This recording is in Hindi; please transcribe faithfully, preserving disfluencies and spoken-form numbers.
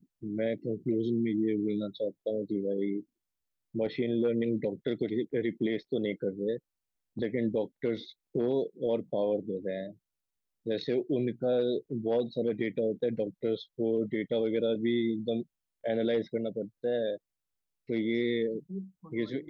मैं कंक्लूजन में ये बोलना चाहता हूँ कि भाई मशीन लर्निंग डॉक्टर को रिप्लेस तो नहीं कर रहे, लेकिन डॉक्टर्स को और पावर दे रहे हैं। जैसे उनका बहुत सारा डेटा होता है, डॉक्टर्स को डेटा वगैरह भी एकदम एनालाइज करना पड़ता है। तो ये ये जो